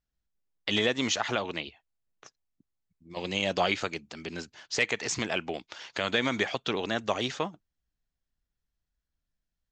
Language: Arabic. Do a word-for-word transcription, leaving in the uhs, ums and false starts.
الليله دي مش احلى اغنيه، اغنيه ضعيفه جدا بالنسبه، بس هي كانت اسم الالبوم. كانوا دايما بيحطوا الاغنيه الضعيفه.